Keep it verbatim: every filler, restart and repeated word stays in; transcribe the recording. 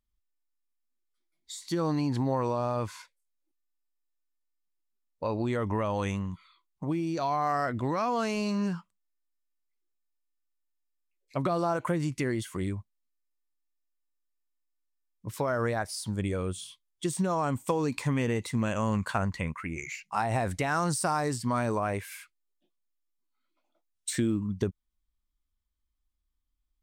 Still needs more love. But we are growing. We are growing. I've got a lot of crazy theories for you. Before I react to some videos, just know I'm fully committed to my own content creation. I have downsized my life to the